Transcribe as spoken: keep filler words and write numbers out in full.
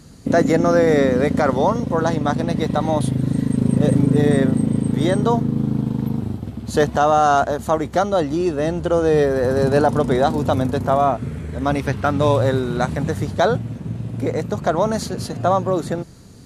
Está lleno de, de carbón por las imágenes que estamos eh, eh, viendo. Se estaba eh, fabricando allí dentro de, de, de la propiedad. Justamente estaba manifestando el agente fiscal que estos carbones se, se estaban produciendo